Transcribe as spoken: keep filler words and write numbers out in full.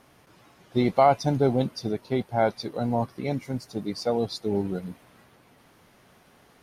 The bartender went to the keypad to unlock the entrance to the cellar storeroom.